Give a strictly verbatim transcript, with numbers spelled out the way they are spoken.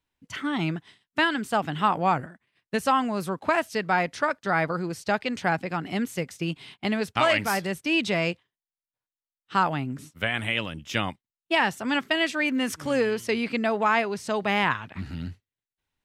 time found himself in hot water. The song was requested by a truck driver who was stuck in traffic on M sixty, and it was played by this D J. Hot Wings. Van Halen, Jump. Yes, I'm going to finish reading this clue so you can know why it was so bad. Mm-hmm.